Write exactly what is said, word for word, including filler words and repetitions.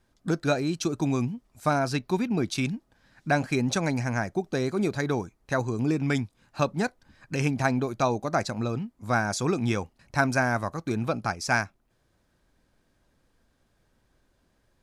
Đứt gãy chuỗi cung ứng và dịch cô vít mười chín đang khiến cho ngành hàng hải quốc tế có nhiều thay đổi theo hướng liên minh, hợp nhất để hình thành đội tàu có tải trọng lớn và số lượng nhiều tham gia vào các tuyến vận tải xa.